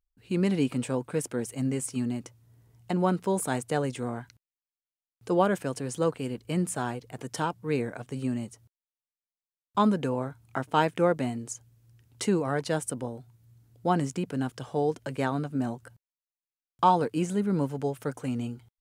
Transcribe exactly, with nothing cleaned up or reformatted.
humidity-controlled crispers in this unit, and one full-size deli drawer. The water filter is located inside at the top rear of the unit. On the door are five door bins. Two are adjustable. One is deep enough to hold a gallon of milk. All are easily removable for cleaning.